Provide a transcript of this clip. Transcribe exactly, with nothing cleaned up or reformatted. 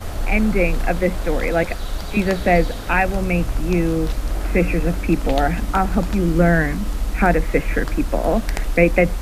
ending of this story. Like Jesus says, I will make you fishers of people, or I'll help you learn how to fish for people, right? That's